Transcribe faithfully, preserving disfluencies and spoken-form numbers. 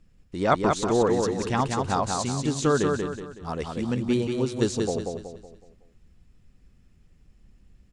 The upper stories of the council house seemed deserted. Not a human being was visible.